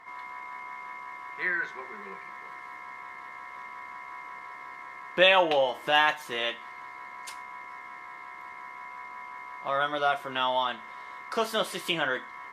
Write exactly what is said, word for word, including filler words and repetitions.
Here's what we were looking for. Beowulf, that's it. I'll remember that from now on. Close enough, sixteen hundred.